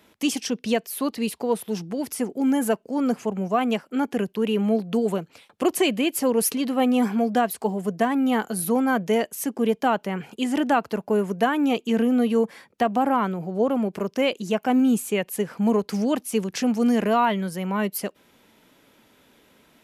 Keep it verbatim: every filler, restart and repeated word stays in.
тисяча п'ятсот військовослужбовців у незаконних формуваннях на території Молдови. Про це йдеться у розслідуванні молдавського видання «Зона де Секурітате». Із редакторкою видання Іриною Табарану говоримо про те, яка місія цих миротворців і чим вони реально займаються.